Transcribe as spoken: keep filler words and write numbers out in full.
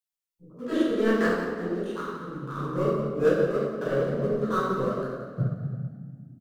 Unterschiedlicher kann ich achten. Hamburg, Würzburg, Bremen und Hamburg.